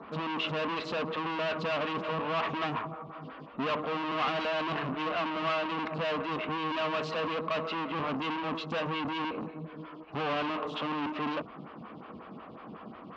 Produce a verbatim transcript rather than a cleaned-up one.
شرسة لا تعرف الرحمة يقوم على نهب أموال الكادحين وسرقة جهد المجتهدين هو نقص في الأرض